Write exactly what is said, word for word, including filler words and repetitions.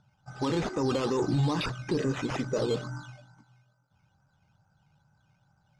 fue restaurado más que resucitado.